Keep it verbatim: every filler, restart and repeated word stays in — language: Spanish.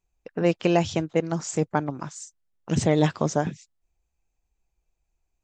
de que la gente no sepa nomás hacer las cosas.